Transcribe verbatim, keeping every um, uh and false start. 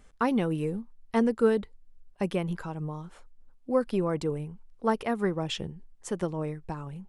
I know you, and the good," again he caught him off, "work you are doing, like every Russian," said the lawyer, bowing.